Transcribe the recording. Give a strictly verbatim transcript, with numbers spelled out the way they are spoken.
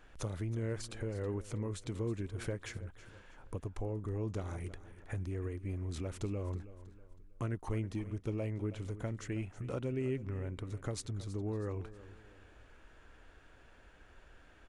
thought he nursed her with the most devoted affection, but the poor girl died, and the Arabian was left alone, unacquainted with the language of the country and utterly ignorant of the customs of the world.